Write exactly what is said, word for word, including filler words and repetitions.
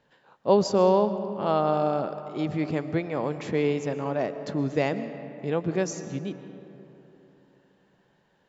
Also, uh, if you can bring your own trays and all that to them, you know, because you need